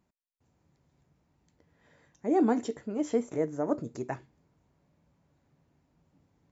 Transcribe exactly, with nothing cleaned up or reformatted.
а я мальчик мне шесть лет зовут никита